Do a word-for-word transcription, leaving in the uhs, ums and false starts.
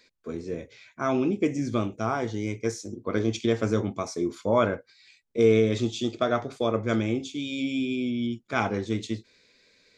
Pois é. A única desvantagem é que, assim, quando a gente queria fazer algum passeio fora, é, a gente tinha que pagar por fora, obviamente, e, cara, a gente